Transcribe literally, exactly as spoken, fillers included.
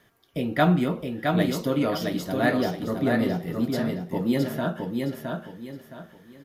En cambio, en cambio, la historia hospitalaria propiamente dicha comienza, comienza, comienza,